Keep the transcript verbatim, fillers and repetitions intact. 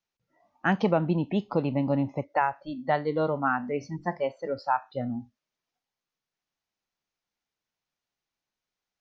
Anche bambini piccoli vengono infettati dalle loro madri senza che esse lo sappiano.